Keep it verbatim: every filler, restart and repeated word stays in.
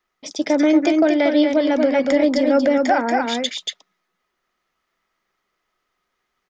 Drasticamente con l'arrivo al laboratorio di Robert Hurst.